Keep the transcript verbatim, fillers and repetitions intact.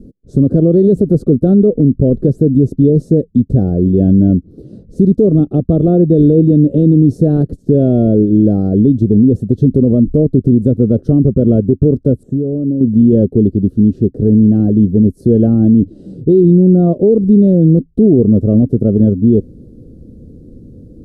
Sono Carlo Reglia, state ascoltando un podcast di S B S Italian. Si ritorna a parlare dell'Alien Enemies Act, la legge del millesettecentonovantotto utilizzata da Trump per la deportazione di uh, quelli che definisce criminali venezuelani, e in un ordine notturno tra la notte tra venerdì e